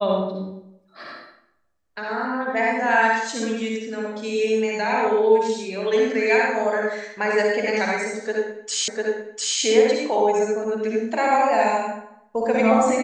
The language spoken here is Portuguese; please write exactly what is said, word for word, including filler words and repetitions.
Ah, verdade, tinha me dito que não que ia emendar hoje, eu lembrei agora, mas é porque minha cabeça fica fica cheia de coisa quando eu tenho que trabalhar, porque eu me